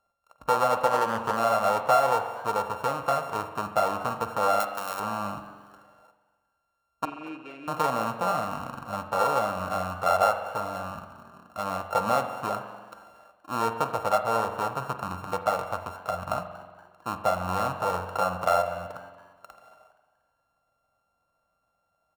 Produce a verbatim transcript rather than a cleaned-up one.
Pues ya como lo mencionaba, en la década de los sesenta, este, el país empezó a un incremento en, en todo, en, en trabajo, en, en el comercio, y esto pues era favorecido por su condición de pareja fiscal, ¿no? Y también pues contra